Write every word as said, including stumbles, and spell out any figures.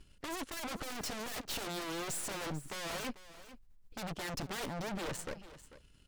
As if I were going to lecture you, you silly boy. He began to brighten dubiously.